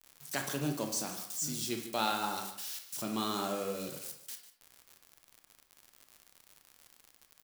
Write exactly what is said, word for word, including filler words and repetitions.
quatre-vingts comme ça. Si je n'ai pas vraiment... Euh,